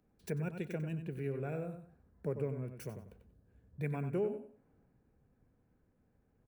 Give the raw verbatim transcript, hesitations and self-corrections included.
sistemáticamente violada por Donald Trump. Demandó